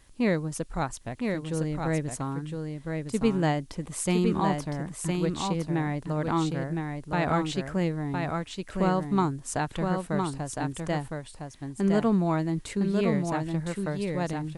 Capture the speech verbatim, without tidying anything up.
Here was a prospect Here for Julia Brabazon to be led to the same altar the same at which she had married Lord Ongar by Archie Clavering, by Archie twelve months after her first husband's death, and little more than two years after her first wedding.